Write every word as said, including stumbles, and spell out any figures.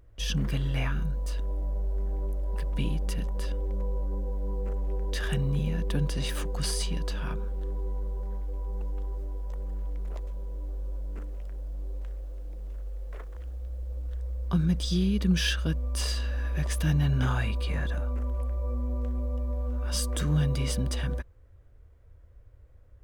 schon gelernt, gebetet, trainiert und sich fokussiert haben. Und mit jedem Schritt wächst deine Neugierde, was du in diesem Tempel